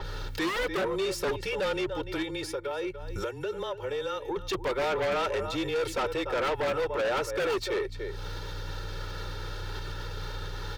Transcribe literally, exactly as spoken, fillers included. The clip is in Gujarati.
તેઓ તેમની સૌથી નાની પુત્રીની સગાઈ લંડનમાં ભણેલા ઉચ્ચ પગારવાળા એન્જિનિયર સાથે કરાવવાનો પ્રયાસ કરે છે.